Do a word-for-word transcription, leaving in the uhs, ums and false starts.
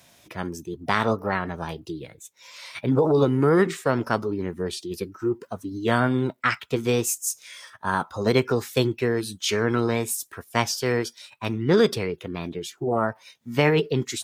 becomes the battleground of ideas. And what will emerge from Kabul University is a group of young activists, uh, political thinkers, journalists, professors, and military commanders who are very interested